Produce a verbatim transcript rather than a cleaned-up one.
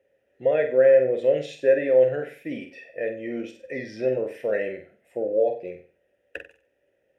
My gran was unsteady on her feet and used a Zimmer frame for walking.